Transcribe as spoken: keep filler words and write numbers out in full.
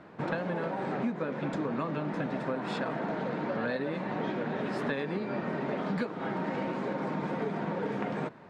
terminal, you bump into a London twenty twelve sharp. Ready, steady, go!